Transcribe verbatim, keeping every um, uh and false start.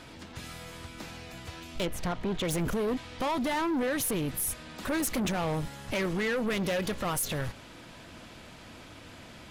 Its top features include fold-down rear seats, cruise control, a rear window defroster,